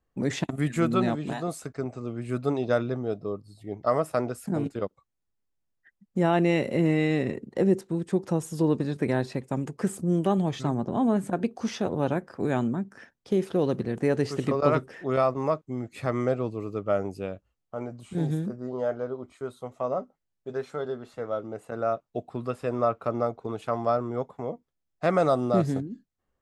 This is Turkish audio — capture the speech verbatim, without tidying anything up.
Bu şampiyonluğunu Vücudun yapmaya. vücudun sıkıntılı. Vücudun ilerlemiyor doğru düzgün. Ama sende Hı. sıkıntı yok. Yani eee, evet bu çok tatsız olabilirdi gerçekten. Bu kısmından Hı. hoşlanmadım ama mesela bir kuş olarak uyanmak keyifli olabilirdi ya da işte Kuş bir olarak balık. uyanmak mükemmel olurdu bence. Hani Hı düşün, hı. istediğin yerlere uçuyorsun falan. Bir de şöyle bir şey var. Mesela okulda senin arkandan konuşan var mı yok mu? Hemen Hı hı. anlarsın.